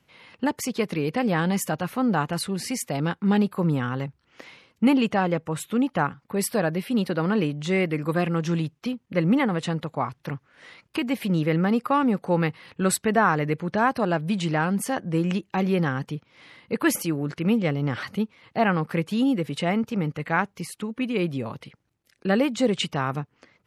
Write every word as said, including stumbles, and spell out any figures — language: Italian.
La psichiatria italiana è stata fondata sul sistema manicomiale. Nell'Italia post-unità questo era definito da una legge del governo Giolitti del millenovecentoquattro, che definiva il manicomio come l'ospedale deputato alla vigilanza degli alienati. E questi ultimi, gli alienati, erano cretini, deficienti, mentecatti, stupidi e idioti. La legge recitava: